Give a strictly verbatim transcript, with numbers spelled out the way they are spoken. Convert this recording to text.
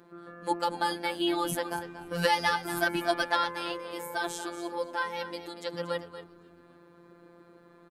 मुकम्मल नहीं हो सका। वेल आप सभी को बता दें किस्सा शुरू होता है मिथुन चक्रवर्ती